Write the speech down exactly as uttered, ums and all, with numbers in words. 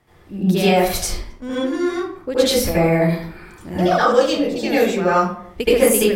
gift, mm-hmm. which, which is fair. Uh, yeah, well, you, he knows you well. Because he